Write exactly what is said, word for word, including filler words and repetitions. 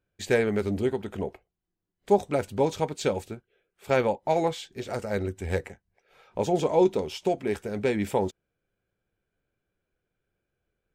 systemen met een druk op de knop. Toch blijft de boodschap hetzelfde. Vrijwel alles is uiteindelijk te hacken. Als onze auto's, stoplichten en babyfoons